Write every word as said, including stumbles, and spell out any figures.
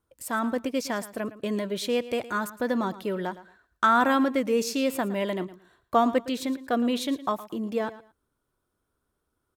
സാമ്പത്തികശാസ്ത്രം എന്ന വിഷയത്തെ ആസ്പദമാക്കിയുള്ള ആറാമത് ദേശീയ സമ്മേളനം കോമ്പറ്റീഷൻ കമ്മീഷൻ ഓഫ് ഇന്ത്യ